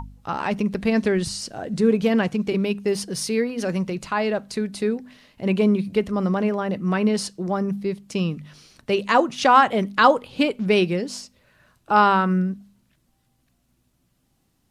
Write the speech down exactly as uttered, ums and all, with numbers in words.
Uh, I think the Panthers uh, do it again. I think they make this a series. I think they tie it up two two. And again, you can get them on the money line at minus one fifteen. They outshot and out-hit Vegas. Um,